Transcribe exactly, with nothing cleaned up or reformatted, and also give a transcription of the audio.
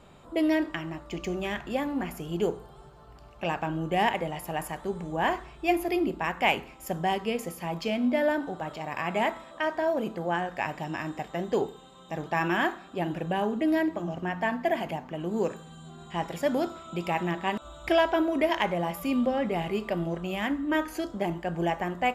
dengan anak cucunya yang masih hidup. Kelapa muda adalah salah satu buah yang sering dipakai sebagai sesajen dalam upacara adat atau ritual keagamaan tertentu, terutama yang berbau dengan penghormatan terhadap leluhur. Hal tersebut dikarenakan kelapa muda adalah simbol dari kemurnian, maksud dan kebulatan tekad